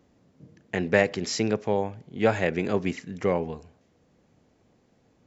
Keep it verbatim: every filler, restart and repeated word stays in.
And back in Singapore you're having a withdrawal.